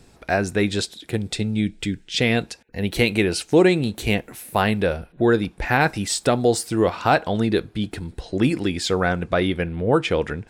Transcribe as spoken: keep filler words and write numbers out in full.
as they just continue to chant, and he can't get his footing. He can't find a worthy path. He stumbles through a hut only to be completely surrounded by even more children.